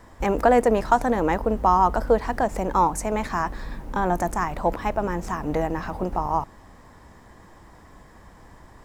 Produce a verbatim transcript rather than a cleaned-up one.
แอมก็เลยจะมีข้อเสนอมาให้คุณปอก็คือถ้าเกิดเซ็นออกใช่ไหมคะเออเราจะจ่ายทบให้ประมาณสามเดือนนะคะคุณปอ